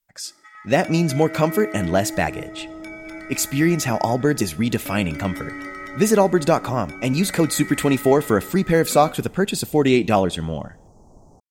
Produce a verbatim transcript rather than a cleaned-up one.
That means more comfort and less baggage. Experience how Allbirds is redefining comfort. Visit allbirds dot com and use code super twenty-four for a free pair of socks with a purchase of forty-eight dollars or more.